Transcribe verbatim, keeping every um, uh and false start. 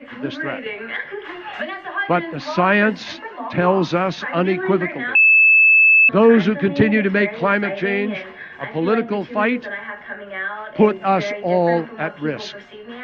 this threat. But the science tells us unequivocally, those who continue to make climate change a political fight put us all at risk.